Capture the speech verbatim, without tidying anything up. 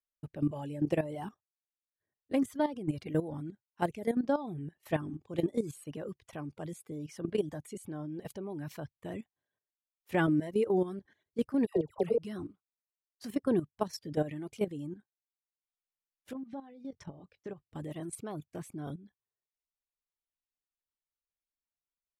uppenbarligen dröja. Längs vägen ner till ån halkade en dam fram på den isiga upptrampade stig som bildats i snön efter många fötter. Framme vid ån gick hon ut på bryggan. Så fick hon upp bastudörren och klev in. Från varje tak droppade den smälta snön.